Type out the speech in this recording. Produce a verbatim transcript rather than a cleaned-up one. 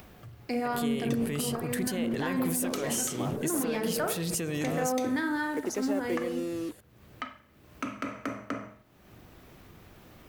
Ja Okej, okay, jakbyś uczucie lęku wysokości. Jest to jakieś przeżycie do jednostki. Ketika saya pengen